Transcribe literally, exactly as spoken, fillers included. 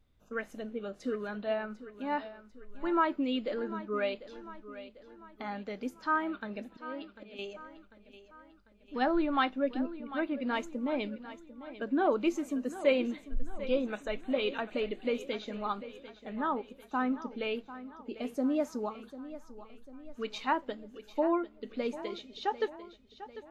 Resident Evil two, and um, yeah, we might need a little break. And uh, this time I'm gonna play a... Well, you might rec recognize the name, but no, this isn't the same game as I played. I played the PlayStation one, and now it's time to play the S N E S one, which happened for the PlayStation. Shut the...